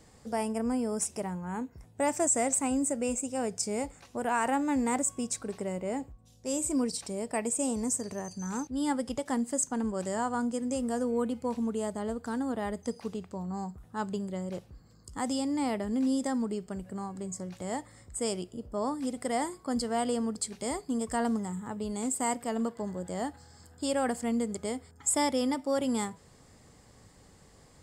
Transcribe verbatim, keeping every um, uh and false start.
பயங்கரமாக யோசிக்கிறாங்க. ப்ரொஃபஸர் சயின்ஸை பேசிக்காக வச்சு ஒரு அரை மணி நேரம் ஸ்பீச் கொடுக்குறாரு. பேசி முடிச்சுட்டு கடைசியாக என்ன சொல்கிறாருன்னா, நீ அவகிட்ட கன்ஃபெஸ் பண்ணும்போது அவள் அங்கேருந்து எங்கேயாவது ஓடி போக முடியாத அளவுக்கான ஒரு இடத்துக்கு கூட்டிகிட்டு போகணும் அப்படிங்கிறாரு. அது என்ன இடம்னு நீ தான் முடிவு பண்ணிக்கணும் அப்படின்னு சொல்லிட்டு, சரி இப்போது இருக்கிற கொஞ்சம் வேலையை முடிச்சுக்கிட்டு நீங்கள் கிளம்புங்க அப்படின்னு சார் கிளம்ப போகும்போது ஹீரோட ஃப்ரெண்டு இருந்துட்டு, சார் என்ன போகிறீங்க